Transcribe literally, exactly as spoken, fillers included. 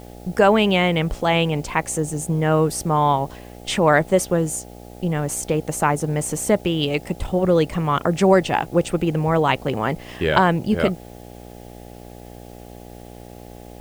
going in and playing in Texas is no small chore. If this was, you know, a state the size of Mississippi, it could totally come on, or Georgia, which would be the more likely one. Yeah, um, you yeah. could